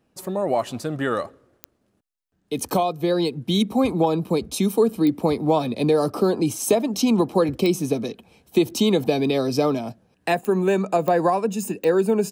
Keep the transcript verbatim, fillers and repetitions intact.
From our Washington Bureau. It's called variant B point one point two four three point one, and there are currently seventeen reported cases of it, fifteen of them in Arizona. Ephraim Lim, a virologist at Arizona